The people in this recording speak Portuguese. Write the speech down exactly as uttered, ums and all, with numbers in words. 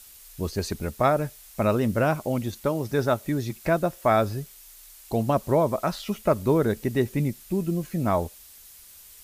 Você se prepara para lembrar onde estão os desafios de cada fase, com uma prova assustadora que define tudo no final.